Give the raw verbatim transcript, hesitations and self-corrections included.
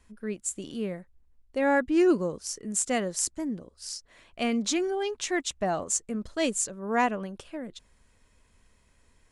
greets the ear. There are bugles instead of spindles, and jingling church bells in place of rattling carriages.